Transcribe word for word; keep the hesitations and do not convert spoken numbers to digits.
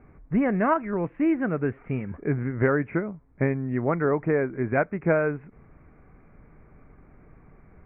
the inaugural season of this team. It's very true. And you wonder, okay, is that because